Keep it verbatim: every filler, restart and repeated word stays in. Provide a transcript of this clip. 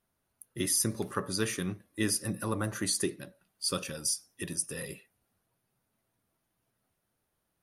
A simple preposition is an elementary statement, such as "It is day".